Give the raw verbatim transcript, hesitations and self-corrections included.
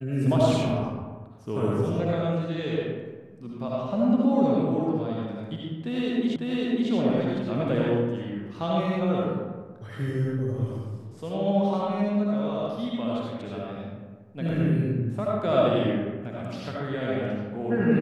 スマッシュか。そう、そんな感じで、ハンドボールのゴールとかに一定、一定以上に入っちゃダメだよっていう半円がある。その半円の中はキーパーしか入っちゃダメ。なんか、サッカーでいう、なんか四角いラインのゴール。